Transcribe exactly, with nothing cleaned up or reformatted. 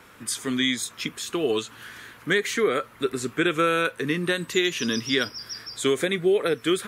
it's from these cheap stores, make sure that there's a bit of a, an indentation in here. So if any water does